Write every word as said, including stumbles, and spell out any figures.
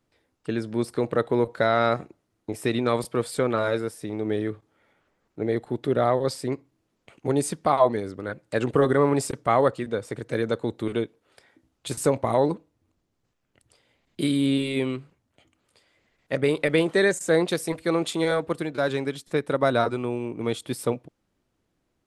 que eles buscam para colocar, inserir novos profissionais assim no meio, no meio cultural assim, municipal mesmo, né? É de um programa municipal aqui da Secretaria da Cultura de São Paulo e é bem, é bem interessante assim, porque eu não tinha a oportunidade ainda de ter trabalhado num- numa instituição